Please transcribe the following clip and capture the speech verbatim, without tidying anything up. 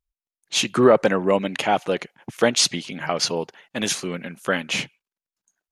She grew up in a Roman Catholic, French-speaking household and is fluent in French.